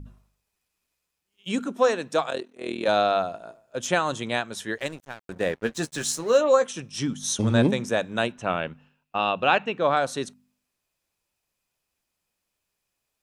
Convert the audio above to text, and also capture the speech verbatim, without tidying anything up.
you could play at a a, uh, a challenging atmosphere any time of the day, but just there's a little extra juice when mm-hmm. that thing's at nighttime. Uh, but I think Ohio State's